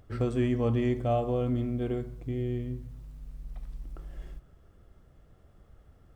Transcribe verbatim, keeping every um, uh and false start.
és az ő ivadékával mindörökké.